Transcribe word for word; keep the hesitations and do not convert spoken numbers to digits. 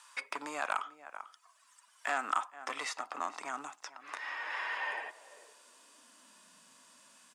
mycket mera än att lyssna på någonting annat.